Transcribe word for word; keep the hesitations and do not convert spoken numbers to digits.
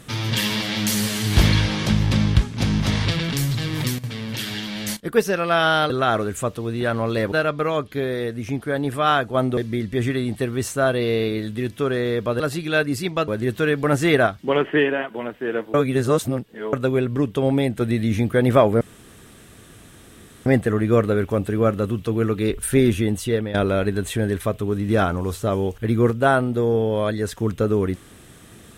E questa era la l'aro del Fatto Quotidiano all'epoca. Era Brock di cinque anni fa, quando ebbi il piacere di intervistare il direttore della sigla di Simba. Direttore, buonasera. Buonasera, buonasera. Rocky Resos non ricorda quel brutto momento di, di cinque anni fa, ovviamente lo ricorda per quanto riguarda tutto quello che fece insieme alla redazione del Fatto Quotidiano, lo stavo ricordando agli ascoltatori.